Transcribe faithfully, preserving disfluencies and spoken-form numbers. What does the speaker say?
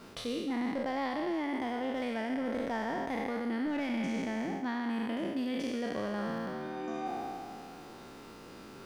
நமக்கு பல அருமையான தகவல்களை வழங்குவதற்காக தற்போது நம்முடன் இணைந்திருக்காங்க. வாங்க நேயர்களே, நிகழ்ச்சிக்குள்ள போகலாம்.